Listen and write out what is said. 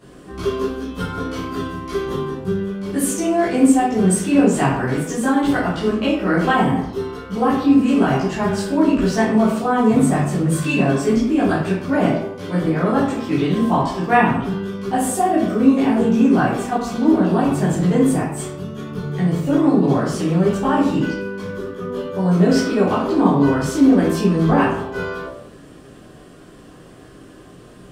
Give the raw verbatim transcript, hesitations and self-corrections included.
The Stinger Insect and Mosquito Zapper is designed for up to an acre of land. Black U V light attracts forty percent more flying insects and mosquitoes into the electric grid, where they are electrocuted and fall to the ground. A set of green L E D lights helps lure light-sensitive insects, and a thermal lure simulates body heat, while a no-mosquito octanol lure simulates human breath.